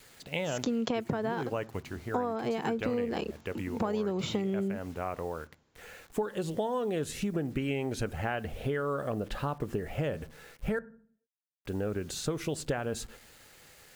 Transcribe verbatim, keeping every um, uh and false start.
And skincare product. Really like what you're hearing. Oh yeah, I do like body lotion. W O R D F M dot org. For as long as human beings have had hair on the top of their head, hair denoted social status